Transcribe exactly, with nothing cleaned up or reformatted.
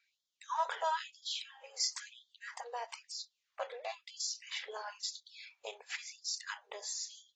Arclight initially studied mathematics, but later specialized in physics under sea.